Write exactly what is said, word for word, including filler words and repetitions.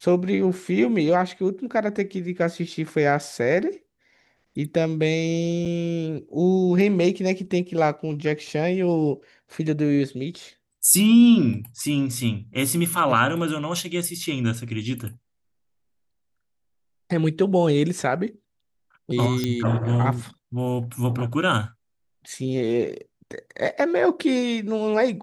Sobre o filme, eu acho que o último Karate Kid que eu assisti foi a série. E também o remake, né, que tem que ir lá com o Jack Chan e o filho do Will Smith. Sim, sim, sim. Esse me falaram, mas eu não cheguei a assistir ainda, você acredita? É muito bom ele, sabe? Nossa, E então eu a, vou, vou, vou procurar. sim, é, é, é meio que não é,